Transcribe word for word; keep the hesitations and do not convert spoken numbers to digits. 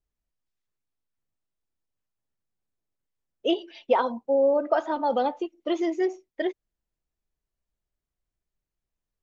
Ih, ya ampun, kok sama banget sih? Terus, terus, terus, terus.